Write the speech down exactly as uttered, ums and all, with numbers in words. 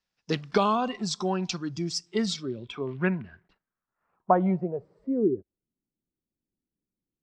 that God is going to reduce Israel to a remnant by using Assyria